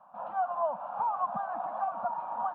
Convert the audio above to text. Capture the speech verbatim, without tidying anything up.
Izquierdo, Polo Pérez que calza cincuenta.